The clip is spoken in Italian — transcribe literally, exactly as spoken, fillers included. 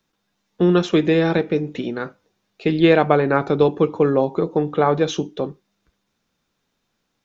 Una sua idea repentina, che gli era balenata dopo il colloquio con Claudia Sutton.